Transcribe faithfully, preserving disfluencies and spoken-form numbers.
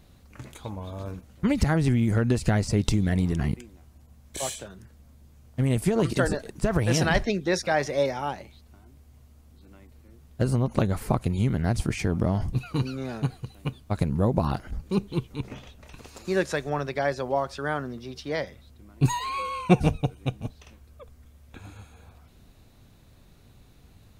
Come on. How many times have you heard this guy say too many tonight? Fuck done. I mean, I feel like it's, to, it's every hand. Listen, I think this guy's A I. Doesn't look like a fucking human, that's for sure, bro. Yeah. Fucking robot. He looks like one of the guys that walks around in the G T A.